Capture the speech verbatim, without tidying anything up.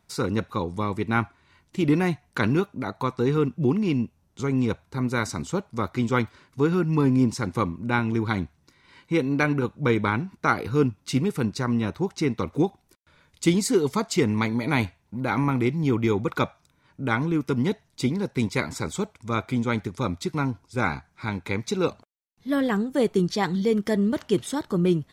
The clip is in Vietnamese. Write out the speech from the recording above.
sở nhập khẩu vào Việt Nam, thì đến nay cả nước đã có tới hơn bốn nghìn doanh nghiệp tham gia sản xuất và kinh doanh với hơn mười nghìn sản phẩm đang lưu hành. Hiện đang được bày bán tại hơn chín mươi phần trăm nhà thuốc trên toàn quốc. Chính sự phát triển mạnh mẽ này đã mang đến nhiều điều bất cập. Đáng lưu tâm nhất chính là tình trạng sản xuất và kinh doanh thực phẩm chức năng giả, hàng kém chất lượng. Lo lắng về tình trạng lên cân mất kiểm soát của mình,